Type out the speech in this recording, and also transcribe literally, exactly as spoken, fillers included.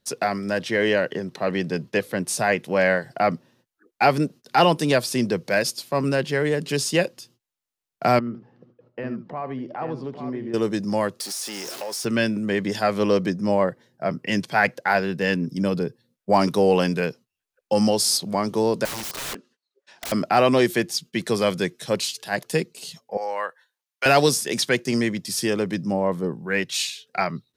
um, Nigeria in probably the different side where um, I haven't. I don't think I've seen the best from Nigeria just yet. Um, and probably I was looking maybe a little bit more to see Osimhen maybe have a little bit more um, impact other than, you know, the one goal and the almost one goal that he scored. Um, I don't know if it's because of the coach tactic or, but I was expecting maybe to see a little bit more of a rich um,